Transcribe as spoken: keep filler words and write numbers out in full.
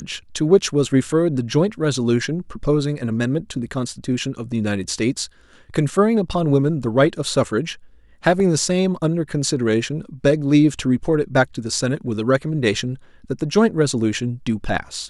to which was referred the joint resolution proposing an amendment to the Constitution of the United States, conferring upon women the right of suffrage, having the same under consideration, beg leave to report it back to the Senate with a recommendation that the joint resolution do pass.